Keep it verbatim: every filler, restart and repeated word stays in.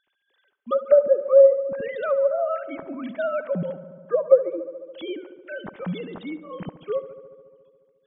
Más tarde fue reelaborada y publicada como Property Keep Community on Truth.